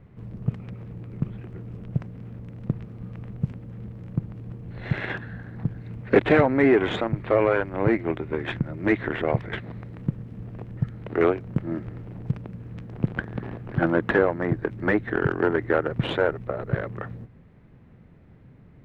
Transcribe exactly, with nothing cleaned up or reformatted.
They tell me there's some fella in the legal division, the Meeker's office. Really? Mm-hmm. And they tell me that Meeker really got upset about Adler.